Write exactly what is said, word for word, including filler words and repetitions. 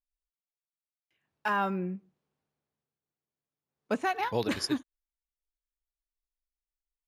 Um, what's that now? Hold a decision.